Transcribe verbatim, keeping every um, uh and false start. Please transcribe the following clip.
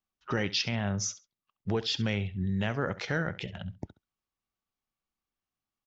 great chance which may never occur again.